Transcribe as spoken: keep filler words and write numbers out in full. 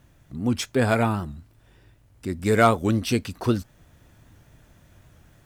مجھ پہ حرام کہ گرا غنچے کی کھل